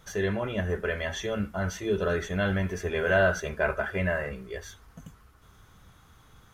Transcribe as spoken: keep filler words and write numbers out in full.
Las ceremonias de premiación han sido tradicionalmente celebradas en Cartagena de Indias.